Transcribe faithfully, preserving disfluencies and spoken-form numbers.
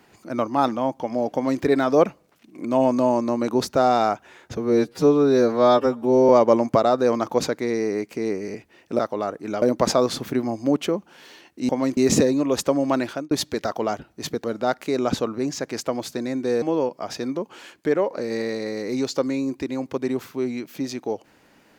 es normal, ¿no? Como, como entrenador, no, no, no me gusta, sobre todo, llevar algo a balón parado, es una cosa que, que es espectacular. Y el año pasado sufrimos mucho. Y como ese año lo estamos manejando espectacular. Es verdad que la solvencia que estamos teniendo es modo haciendo, pero eh, ellos también tenían un poderío físico